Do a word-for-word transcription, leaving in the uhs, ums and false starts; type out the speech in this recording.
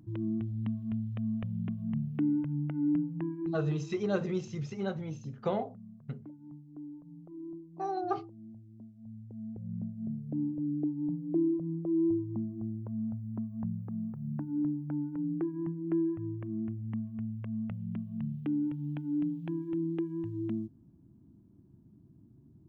C'est inadmissible, c'est inadmissible. Comment?